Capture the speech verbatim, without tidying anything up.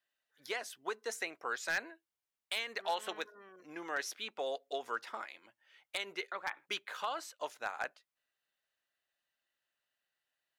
Yes, with the same person, and mm. also with numerous people over time. And okay. because of that,